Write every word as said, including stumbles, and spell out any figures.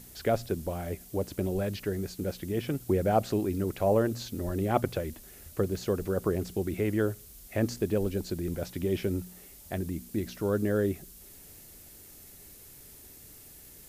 disgusted by what's been alleged during this investigation. We have absolutely no tolerance nor any appetite for this sort of reprehensible behavior, hence the diligence of the investigation and the, the extraordinary